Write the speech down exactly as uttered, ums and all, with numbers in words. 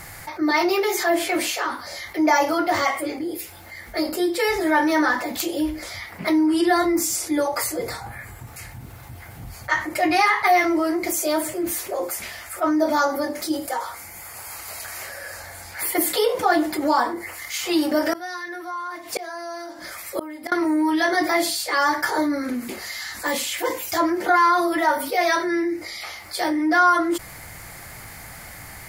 My name is Harshav Shah and I go to Hatfield B C. My teacher is Ramya Mataji and we learn sloks with her. Uh, today I am going to say a few sloks from the Bhagavad Gita. fifteen point one Shri Bhagavan Vacha Urdamoolamadash-shakham Ashwattham Prahuravyayam Chandam